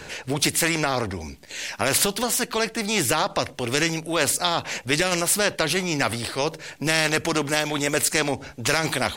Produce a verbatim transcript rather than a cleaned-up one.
vůči celým národům. Ale sotva se kolektivní západ pod vedením U S A vydal na své tažení na východ, ne nepodobnému německému Dranknach